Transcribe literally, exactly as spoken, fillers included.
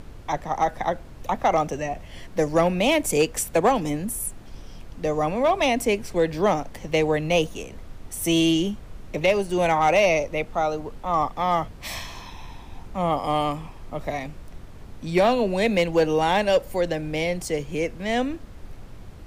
I, I, I, I caught on to that. The romantics, the Romans, the Roman romantics were drunk. They were naked. See, if they was doing all that, they probably would. Uh-uh. Uh-uh. Okay. Young women would line up for the men to hit them.